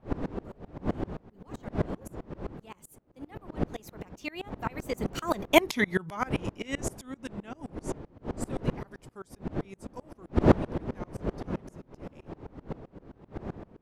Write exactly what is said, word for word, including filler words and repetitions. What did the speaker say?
We wash our nose? Yes. The number one place where bacteria, viruses, and pollen enter your body is through the nose. So the average person breathes over twenty-three thousand times a day.